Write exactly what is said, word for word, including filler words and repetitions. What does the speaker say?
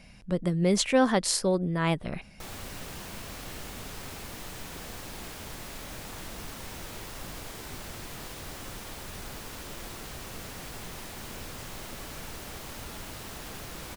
But the minstrel had sold neither.